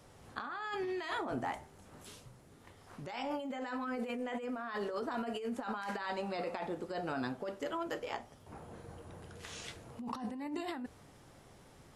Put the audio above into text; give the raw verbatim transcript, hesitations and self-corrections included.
ආන්න හොඳයි. දැන් ඉඳලම ඔය දෙන්න දෙමහල්ලෝ සමගින් සමාදානෙන් වැඩ කටයුතු කරනවා නම් කොච්චර හොඳ දෙයක්ද? මොකද නේද හැම